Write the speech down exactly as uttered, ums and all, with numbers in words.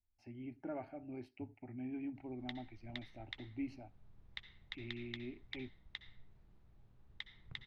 seguir trabajando esto por medio de un programa que se llama Startup Visa. Eh, el